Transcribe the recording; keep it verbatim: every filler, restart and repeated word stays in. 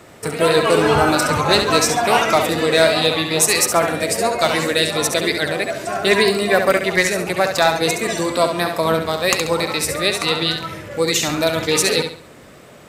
एक और मोबाइल नाश्ते का पेज देख सकते हो, काफ़ी बढ़िया ये भी बेस है। इसका ऑर्डर देख सकते हो, काफ़ी बढ़िया इस बेस का भी ऑर्डर है। ये भी इन्हीं व्यापार की बेस है, उनके पास चार बेस थी, दो तो अपने आप कवर पाता है, एक और तीसरी बेस। ये भी बहुत ही शानदार बेस है। एक